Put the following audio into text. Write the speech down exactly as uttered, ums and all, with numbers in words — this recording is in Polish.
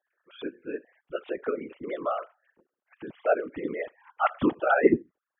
wszyscy, dlaczego ich nie ma w tym starym filmie, a tutaj